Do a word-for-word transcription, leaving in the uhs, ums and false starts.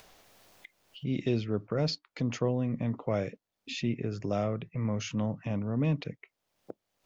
He is repressed, controlling and quiet; she is loud, emotional and romantic.